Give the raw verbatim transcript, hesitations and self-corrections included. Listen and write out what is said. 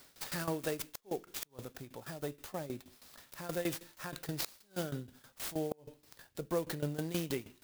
how they've talked to other people, how they prayed, how they've had concern for the broken and the needy.